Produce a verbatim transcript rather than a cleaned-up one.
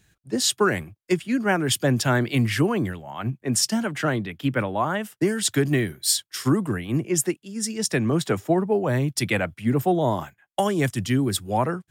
This spring, if you'd rather spend time enjoying your lawn instead of trying to keep it alive, there's good news. TruGreen is the easiest and most affordable way to get a beautiful lawn. All you have to do is water,